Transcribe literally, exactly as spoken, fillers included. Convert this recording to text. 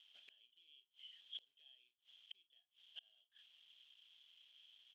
ท่านไหนที่สนใจที่จะ